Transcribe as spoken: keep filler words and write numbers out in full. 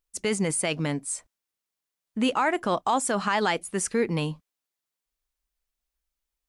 business segments. The article also highlights the scrutiny.